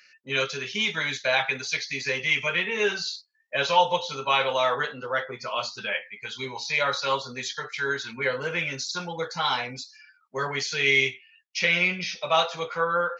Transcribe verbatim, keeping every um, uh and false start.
you know, to the Hebrews back in the sixties A D. But it is, as all books of the Bible are, written directly to us today, because we will see ourselves in these scriptures, and we are living in similar times where we see change about to occur